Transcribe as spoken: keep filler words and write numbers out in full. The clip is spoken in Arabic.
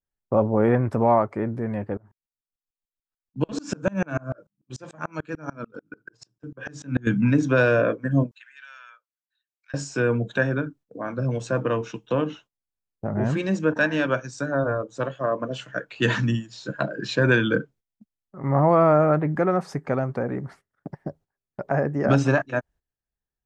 طب وايه انطباعك؟ ايه الدنيا كده؟ بُص صدّقني أنا بصفة عامة كده على ال ال الستات باحس إن بنسبة منهم كبيرة ناس مجتهدة وعندها مثابرة وشطّار، وفي تمام. نسبة تانية باحسّها بصراحة ما لهاش في حاجة يعني الش الشهادة لله. ما هو الرجالة نفس الكلام تقريبا. عادي يعني. بس لأ يعني